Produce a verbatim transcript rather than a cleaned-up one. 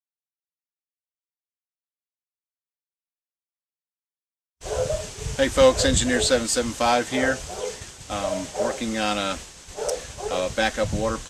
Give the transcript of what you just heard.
Hey folks, Engineer seven seven five here, um, working on a, a backup water